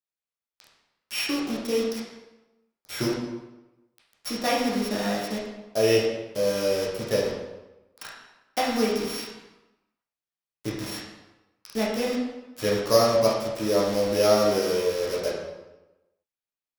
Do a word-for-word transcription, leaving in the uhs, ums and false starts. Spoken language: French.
Chou ou cake? Chou. Czytaj sobie zależy. Allez, euh, czytaj. Herbe ou épice? Épice. Laquelle? J'aime quand même particulièrement bien le...